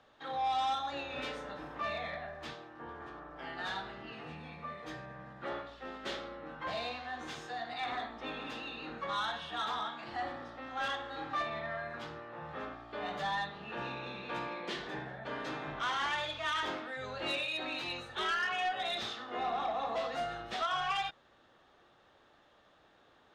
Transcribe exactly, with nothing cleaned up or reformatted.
New Orleans affair, and I'm here. Amos and Andy, Mahjong and platinum hair, and I'm here. I got through Amy's Irish Rose.